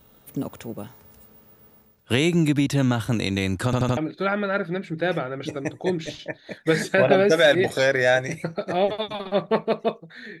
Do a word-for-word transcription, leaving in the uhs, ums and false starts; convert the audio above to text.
Oktober. Regengebiete machen in den قلت له يا عم انا عارف ان انا مش متابع انا ما شتمتكمش بس انا وانا بس متابع ايه البخاري يعني اه